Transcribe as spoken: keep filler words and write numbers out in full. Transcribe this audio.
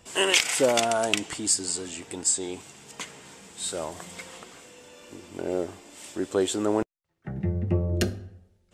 and it's uh, in pieces, as you can see. So, uh, replacing the window.